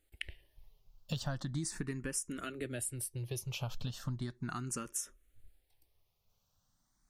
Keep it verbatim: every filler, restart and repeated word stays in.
Ich halte dies für den besten, angemessensten, wissenschaftlich fundierten Ansatz.